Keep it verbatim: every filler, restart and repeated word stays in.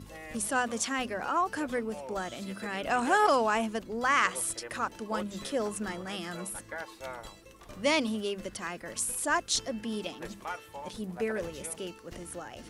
He saw the tiger all covered with blood, and he cried, "Oh ho! I have at last caught the one who kills my lambs." Then he gave the tiger such a beating that he barely escaped with his life.